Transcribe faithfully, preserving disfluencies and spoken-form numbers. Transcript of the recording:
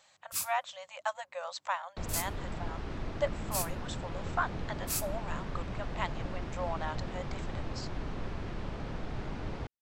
and gradually the other girls found, as Nan had found, that Florrie was full of fun and an all-round good companion when drawn out of her diffidence.